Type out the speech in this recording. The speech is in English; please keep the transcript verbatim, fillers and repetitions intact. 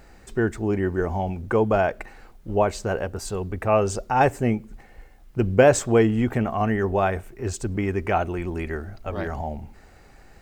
spiritual leader of your home, go back, watch that episode, because I think the best way you can honor your wife is to be the godly leader of right. your home.